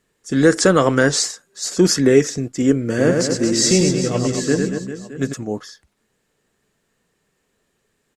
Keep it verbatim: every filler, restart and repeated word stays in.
Tella d taneɣmast s tutlayt n tyemmat deg sin n yiɣmisen n tmurt.